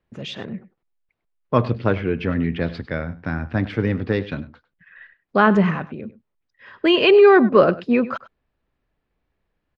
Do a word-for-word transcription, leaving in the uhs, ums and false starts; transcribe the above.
position. Well, it's a pleasure to join you, Jessica. Uh, thanks for the invitation. Glad to have you. Lee, in your book, you